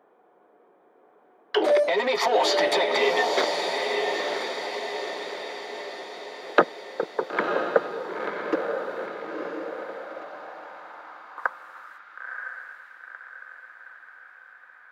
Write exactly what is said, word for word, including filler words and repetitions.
Enemy force detected.